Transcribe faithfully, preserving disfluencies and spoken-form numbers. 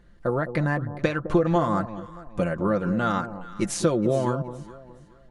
I reckon I'd better put 'em on, but I'd rather not. It's so warm.